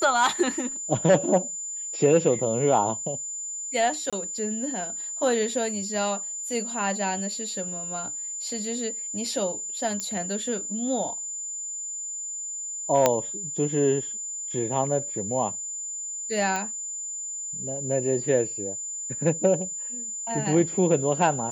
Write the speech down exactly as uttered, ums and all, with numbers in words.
怎么？写的手疼是吧？写了手真疼，或者说你知道最夸张的是什么吗？是就是你手上全都是墨。哦，是就是纸上的纸墨啊。对啊，那那这确实，你不会哎。出很多汗吗？